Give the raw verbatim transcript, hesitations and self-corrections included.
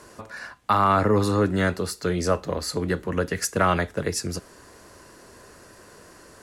a rozhodně to stojí za to soudě podle těch stránek, které jsem